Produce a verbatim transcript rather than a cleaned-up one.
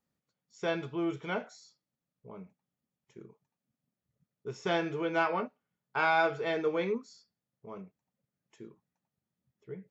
Send Blues connects. One, two. The Sens win that one. Avs and the Wings. One, two, three.